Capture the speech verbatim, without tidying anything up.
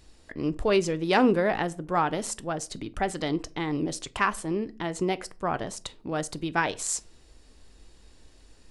Poyser the Younger, as the broadest, was to be president, and Mister Casson, as next broadest, was to be vice.